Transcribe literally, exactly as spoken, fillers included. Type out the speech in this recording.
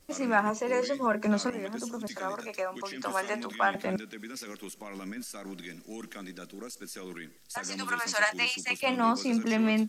Si vas a hacer eso, mejor que no se lo digas a tu profesora porque queda un poquito mal de tu parte, ¿no? Si tu profesora te dice que no, simplemente